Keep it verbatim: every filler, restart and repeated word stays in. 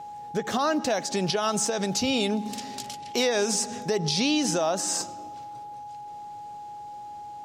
The context in John seventeen is that Jesus